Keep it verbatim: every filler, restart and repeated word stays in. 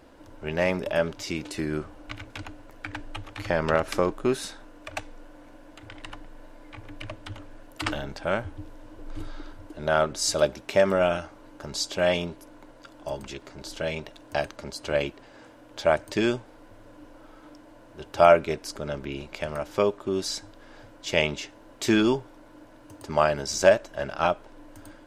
rename the M T to camera focus. Enter. And now select the camera, constraint, object constraint, add constraint, track to. The target's gonna be camera focus. Change two to minus Z and up.